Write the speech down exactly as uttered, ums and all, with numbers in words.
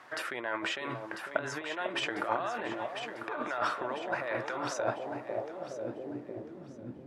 Faoin am sin agus bhí an aimsir go hálainn beag nach róthaithe domsa.